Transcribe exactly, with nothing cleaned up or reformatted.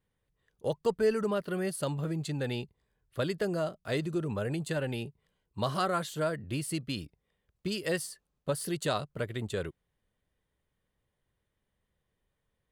ఒక్క పేలుడు మాత్రమే సంభవించిందని, ఫలితంగా ఐదుగురు మరణించారని మహారాష్ట్ర డీసీపీ పీఎస్ పస్రిచా ప్రకటించారు.